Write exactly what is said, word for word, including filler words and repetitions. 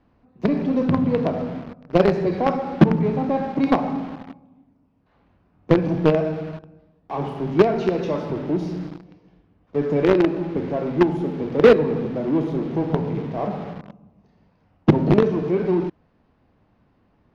Dreptul de proprietate, de a respecta proprietatea privată. Pentru că au studiat ceea ce ați propus pe terenul pe care eu sunt, pe terenul pe care eu sunt proprietar, propuneți lucrări de